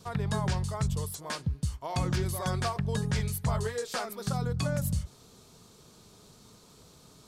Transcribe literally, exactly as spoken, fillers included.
And him a one conscious man, always under good inspiration. Special request.